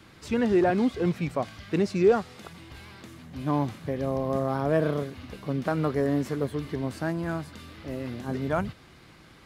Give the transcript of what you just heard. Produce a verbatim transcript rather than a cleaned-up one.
de Lanús en FIFA, ¿tenés idea? No, pero a ver, contando que deben ser los últimos años, eh, Almirón.